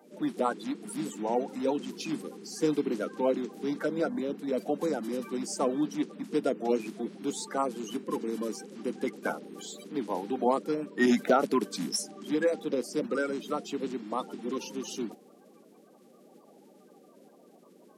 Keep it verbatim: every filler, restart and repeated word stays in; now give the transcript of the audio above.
acuidade visual e auditiva, sendo obrigatório o encaminhamento e acompanhamento em saúde e pedagógico dos casos de problemas detectados. Nivaldo Mota e Ricardo Ortiz, direto da Assembleia Legislativa de Mato Grosso do Sul.